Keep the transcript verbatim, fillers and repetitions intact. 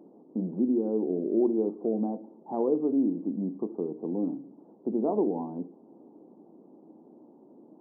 in video or audio format, however it is that you prefer to learn. Because otherwise,